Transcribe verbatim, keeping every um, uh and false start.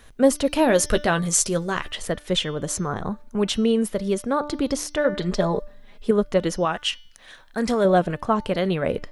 Mister Karras put down his steel latch, said Fisher with a smile, which means that he is not to be disturbed until... He looked at his watch. Until eleven o'clock at any rate.